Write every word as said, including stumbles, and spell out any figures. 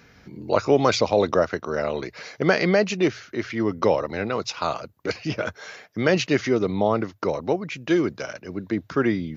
like almost a holographic reality. Ima- imagine if, if you were God. I mean, I know it's hard, but yeah, imagine if you're the mind of God. What would you do with that? It would be pretty